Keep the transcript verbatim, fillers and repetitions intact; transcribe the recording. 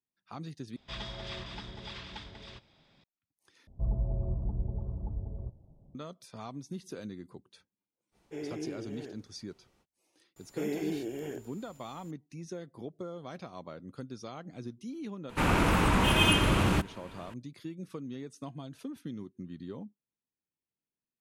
haben sich deswegen haben es nicht zu Ende geguckt. Das hat sie also nicht interessiert. Jetzt könnte ich wunderbar mit dieser Gruppe weiterarbeiten. Könnte sagen, also die hundert die geschaut haben, die kriegen von mir jetzt nochmal ein fünf Minuten Video.